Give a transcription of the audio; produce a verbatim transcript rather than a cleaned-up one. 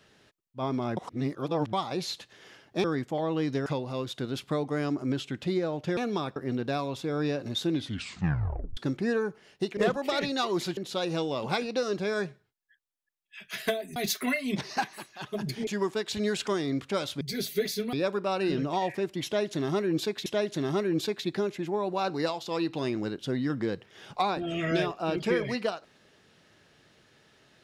by my other Weist, and Terry Farley, their co-host to this program, Mister T L Terry in the Dallas area, and as soon as he's computer, he can, everybody knows he can say hello. How you doing, Terry? My screen. You were fixing your screen, trust me. Just fixing my... Everybody in all fifty states and one hundred sixty states and one hundred sixty countries worldwide, we all saw you playing with it, so you're good. All right, all right. Now, uh, okay. Terry, we got...